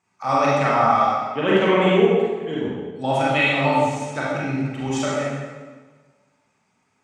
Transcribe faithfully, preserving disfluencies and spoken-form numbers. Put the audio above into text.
I like a... You like a runny oak? Love it, mate. I love dipping toast in it.